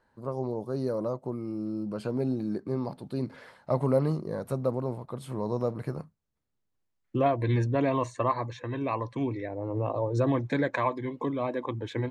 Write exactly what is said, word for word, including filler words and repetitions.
فراخ وملوخية ولا اكل بشاميل الاتنين محطوطين؟ اكل انهي يعني؟ تصدق برضه ما فكرتش في الموضوع ده قبل كده. لا بالنسبة لي أنا الصراحة بشاميل على طول، يعني أنا زي ما قلت لك هقعد اليوم كله قاعد آكل بشاميل.